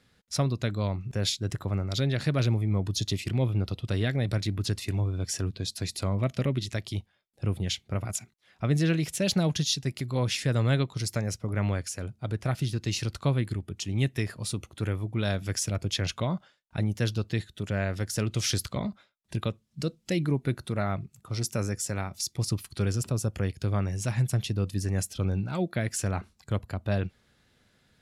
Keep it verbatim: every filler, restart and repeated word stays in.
Są do tego też dedykowane narzędzia, chyba że mówimy o budżecie firmowym, no to tutaj jak najbardziej budżet firmowy w Excelu to jest coś, co warto robić i taki również prowadzę. A więc jeżeli chcesz nauczyć się takiego świadomego korzystania z programu Excel, aby trafić do tej środkowej grupy, czyli nie tych osób, które w ogóle w Excela to ciężko, ani też do tych, które w Excelu to wszystko, tylko do tej grupy, która korzysta z Excela w sposób, w który został zaprojektowany, zachęcam Cię do odwiedzenia strony nauka excela kropka p l.